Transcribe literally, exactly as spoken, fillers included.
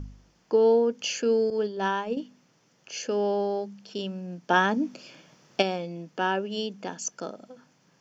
Gochulae, Cheo Kim Ban and Barry Desker